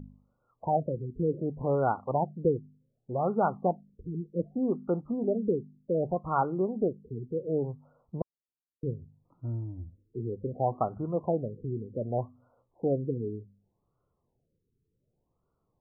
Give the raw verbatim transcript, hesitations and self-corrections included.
พอใส่ในเทคือเธออะรักเด็กแล้วอยากจะมีอาชีพเป็นพี่เลี้ยงเด็กแต่สถานเลี้ยงเด็กถือตัวเองไม่อืมโอ้โหเป็นความฝันที่ไม่ค่อยเหมือนทีเหมือนกันเนาะส่วนใหญ่